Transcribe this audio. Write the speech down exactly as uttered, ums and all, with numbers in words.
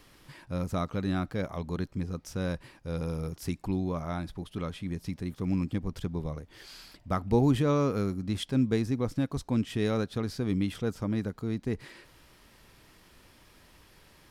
základy nějaké algoritmizace cyklů a spoustu dalších věcí, které k tomu nutně potřebovali. Pak bohužel, když ten Basic vlastně jako skončil a začali se vymýšlet sami takový ty